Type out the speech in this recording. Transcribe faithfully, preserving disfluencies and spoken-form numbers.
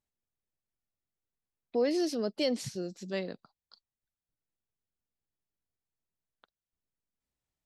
不会是什么电池之类的吧？